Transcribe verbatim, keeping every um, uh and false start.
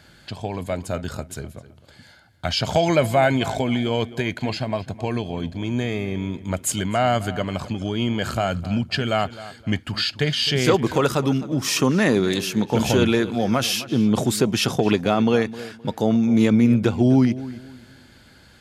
שחור לבן צד אחד צבע. השחור לבן יכול להיות, כמו שאמרת, פולרויד, מין מצלמה, וגם אנחנו רואים איך הדמות שלה מטושטשת. זהו, בכל אחד הוא שונה, יש מקום של ממש מכוסה בשחור לגמרי, מקום מימין דהוי.